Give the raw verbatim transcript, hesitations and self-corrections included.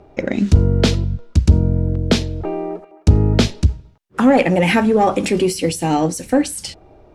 All right, I'm going to have you all introduce yourselves first.